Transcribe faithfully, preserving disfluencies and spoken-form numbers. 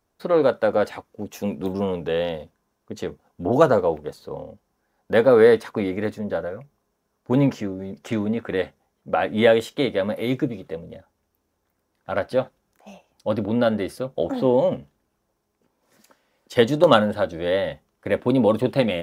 컨트롤 갖다가 자꾸 주, 누르는데 그치? 뭐가 다가오겠어. 내가 왜 자꾸 얘기를 해주는지 알아요? 본인 기운, 기운이 그래. 말, 이해하기 쉽게 얘기하면 A급이기 때문이야. 알았죠? 네. 어디 못난 데 있어? 없어. 응. 제주도 많은 사주에 그래 본인 머리 좋다며